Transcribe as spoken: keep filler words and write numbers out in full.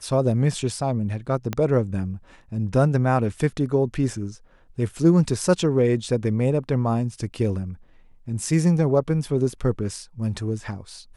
saw that Mistress Simon had got the better of them and done them out of fifty gold pieces, they flew into such a rage that they made up their minds to kill him, and seizing their weapons for this purpose, went to his house.